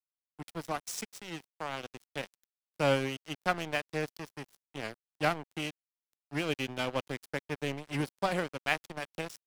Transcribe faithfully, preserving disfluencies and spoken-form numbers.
which was like six years prior to this test. So he, he come in that test, just this, you know, young kid, really didn't know what to expect of him. He was player of the match in that test.